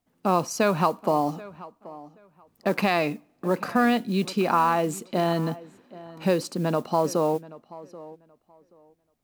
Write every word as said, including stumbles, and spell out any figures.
Oh, so helpful. So helpful. Okay, recurrent U T Is in postmenopausal